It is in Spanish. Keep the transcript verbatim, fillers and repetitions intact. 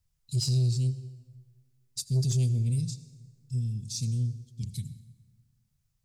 Y si es así, ¿es cuántos años vivirías? O si no, ¿por qué no?